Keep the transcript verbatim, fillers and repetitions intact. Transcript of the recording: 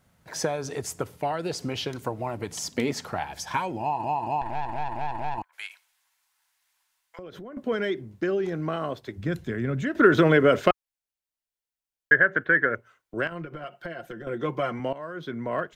says it's the farthest mission for one of its spacecrafts. How long? Well, it's one point eight billion miles to get there. You know, Jupiter's only about five. They have to take a roundabout path. They're going to go by Mars in March.